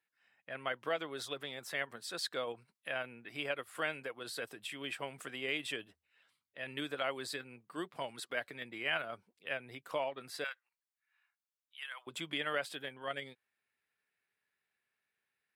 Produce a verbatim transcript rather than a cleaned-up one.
And my brother was living in San Francisco, and he had a friend that was at the Jewish Home for the Aged and knew that I was in group homes back in Indiana. And he called and said, you know, would you be interested in running